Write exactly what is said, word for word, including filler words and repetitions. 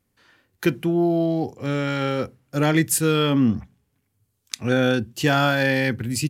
Като е, Ралица, е, тя е преди всичко